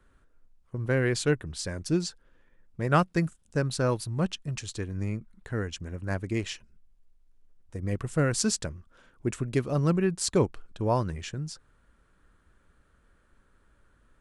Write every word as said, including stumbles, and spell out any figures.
from various circumstances, may not think themselves much interested in the encouragement of navigation. They may prefer a system which would give unlimited scope to all nations,